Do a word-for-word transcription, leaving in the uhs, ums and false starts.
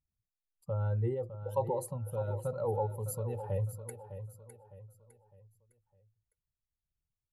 فليه خطوة أصلا في فرق أو أو فيصلية في حياتك.